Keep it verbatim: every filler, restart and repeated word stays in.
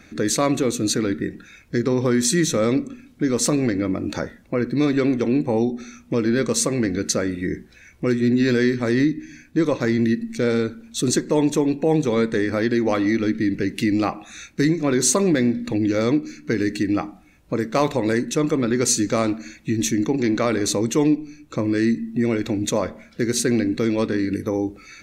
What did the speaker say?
第三章嘅信息裏邊嚟到去思想呢個生命嘅問題。我哋點樣樣擁抱我哋呢一個生命嘅際遇？我哋願意你喺呢個系列嘅信息當中幫助我哋喺你話語裏邊被建立，俾我哋嘅生命同樣被你建立。我哋交託你，將今日呢個時間完全恭敬交喺你手中，求你與我哋同在，你嘅聖靈對我哋嚟到